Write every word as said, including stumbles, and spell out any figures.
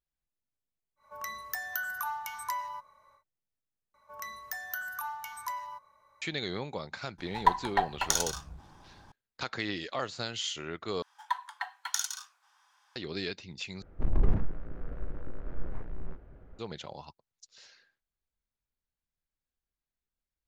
去那个游泳馆看别人游自由泳的时候，他可以二三十个，游的也挺轻松，都没掌握好。